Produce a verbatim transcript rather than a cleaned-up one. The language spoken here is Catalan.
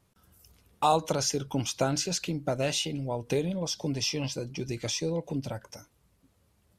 Altres circumstàncies que impedeixin o alterin les condicions d'adjudicació del contracte.